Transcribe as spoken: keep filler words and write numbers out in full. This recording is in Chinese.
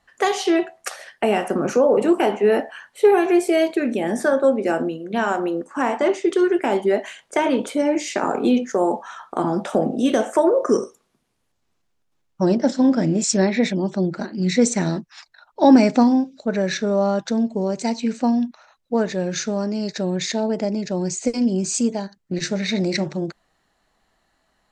但是，哎呀，怎么说？我就感觉，虽然这些就颜色都比较明亮明快，但是就是感觉家里缺少一种嗯统一的风格。统一的风格，你喜欢是什么风格？你是想欧美风，或者说中国家居风，或者说那种稍微的那种森林系的？你说的是哪种风格？